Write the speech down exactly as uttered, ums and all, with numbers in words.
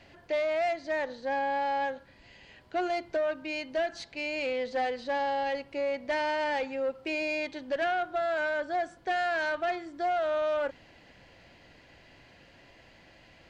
Те жар-жар, коли тобі дочки жаль-жаль, кидаю піч дрова, заставай здор.